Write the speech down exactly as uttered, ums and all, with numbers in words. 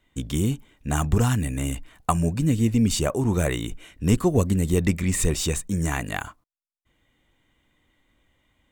ingĩ na mbura nene amu nginyagia ithimi cia ũrugarĩ nĩ ikũgwa nginyagia degree Celsius inyanya.